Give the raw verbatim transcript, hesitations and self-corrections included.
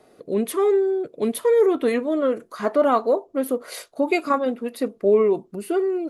온천, 온천으로도 일본을 가더라고. 그래서 거기 가면 도대체 뭘, 무슨